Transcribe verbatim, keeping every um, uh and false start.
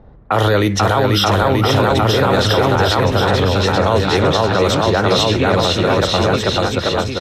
Es realitzarà un escalada de les piràmides